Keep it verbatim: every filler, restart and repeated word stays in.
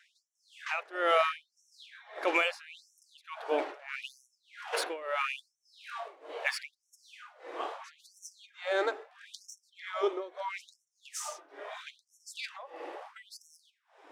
After uh, a couple minutes, it's comfortable and the score um, excellent. And you know,